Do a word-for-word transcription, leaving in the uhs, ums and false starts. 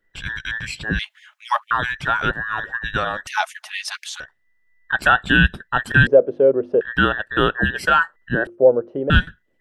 gaming industry. More power to everyone who we got tap for today's episode. That's not Jake. On today's episode, we're sitting down at the shot. Your former teammate.